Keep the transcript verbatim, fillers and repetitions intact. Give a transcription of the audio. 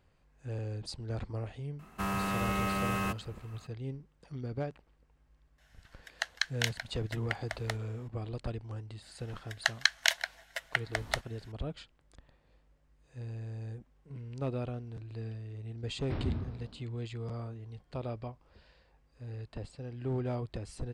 آه بسم الله الرحمن الرحيم، والصلاة والسلام على أشرف المرسلين. أما بعد، سميتي عبد الواحد آه أبو الله، طالب مهندس السنة الخامسة كلية العلوم التقنية مراكش. آه نظرا يعني المشاكل التي يواجهها يعني الطلبة آه تاع السنة الأولى وتاع السنة